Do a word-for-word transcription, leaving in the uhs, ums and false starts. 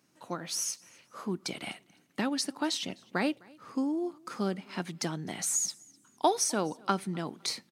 Of course, who did it? That was the question, right? Who could have done this? Also of note,